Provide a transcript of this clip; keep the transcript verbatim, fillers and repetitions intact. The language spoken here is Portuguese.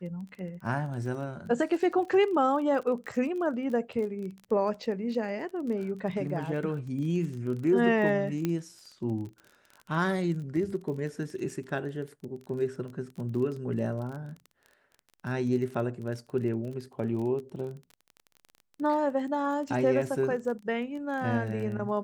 Ele não quer. Ai, mas ela... Eu sei que fica um climão, e o clima ali daquele plot ali já era meio carregado. O clima já era horrível, desde é. o começo. Ai, desde o começo esse, esse cara já ficou conversando com, com duas mulheres lá. Aí ele fala que vai escolher uma, escolhe outra. Não, é verdade. Aí Teve essa, essa coisa bem na, é... ali no